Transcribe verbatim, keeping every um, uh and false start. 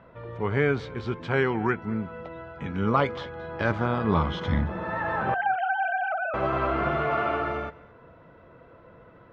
For his is a tale written in light everlasting.